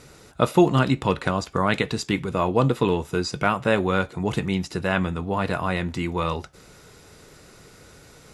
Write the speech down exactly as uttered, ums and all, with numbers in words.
a fortnightly podcast where I get to speak with our wonderful authors about their work and what it means to them and the wider I M D world.